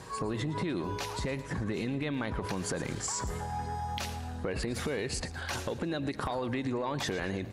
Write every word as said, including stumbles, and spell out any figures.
Solution two. Check the in-game microphone settings. First things first, open up the Call of Duty launcher and hit